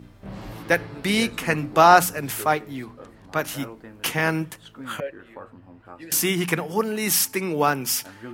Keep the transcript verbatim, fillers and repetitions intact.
That bee can buzz and fight you, but he can't hurt you. You see, he can only sting once.